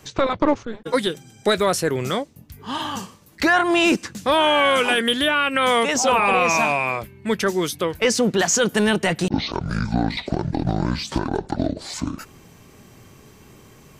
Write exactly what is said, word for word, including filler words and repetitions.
Está la profe. Oye, ¿puedo hacer uno? ¡Oh! ¡Kermit! ¡Hola, Emiliano! ¡Qué sorpresa! Oh, mucho gusto. Es un placer tenerte aquí. Los amigos cuando no está la profe.